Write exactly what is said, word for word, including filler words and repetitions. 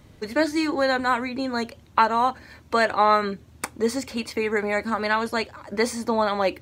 especially when I'm not reading like at all. But um this is Kate's favorite Murakami, and I was like, this is the one I'm like